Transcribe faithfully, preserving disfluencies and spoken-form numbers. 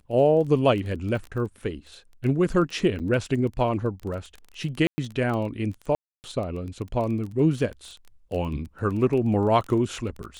All the light had left her face, and with her chin resting upon her breast, she gazed down in thoughtful silence upon the rosettes on her little morocco slippers.